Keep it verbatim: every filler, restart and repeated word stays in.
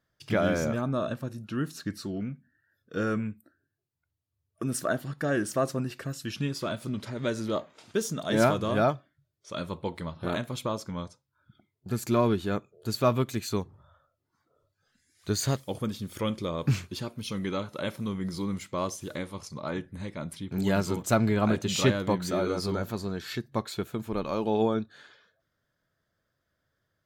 Geil, gewesen. Ja. Wir haben da einfach die Drifts gezogen. Ähm, und es war einfach geil. Es war zwar nicht krass wie Schnee, es war einfach nur teilweise so ein bisschen Eis ja, war da. Ja. Es hat einfach Bock gemacht. Hat ja. einfach Spaß gemacht. Das glaube ich, ja. Das war wirklich so. Das hat... Auch wenn ich einen Frontler habe. Ich habe mir schon gedacht, einfach nur wegen so einem Spaß, sich einfach so einen alten Heckantrieb holen. Ja, so, so zusammengerammelte Shitbox, Alter. So. Und einfach so eine Shitbox für fünfhundert Euro holen.